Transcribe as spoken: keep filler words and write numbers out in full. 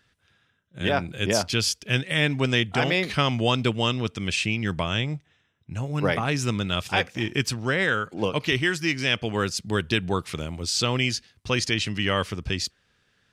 And yeah, it's yeah. just and and when they don't I mean, come one to one with the machine you're buying, no one right. buys them enough. Like, I, it's rare. Look, okay, here's the example where it's where it did work for them was Sony's PlayStation V R for the P C.